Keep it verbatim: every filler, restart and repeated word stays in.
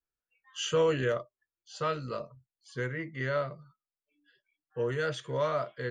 Soia, salda, zerrikia, oilaskoa eta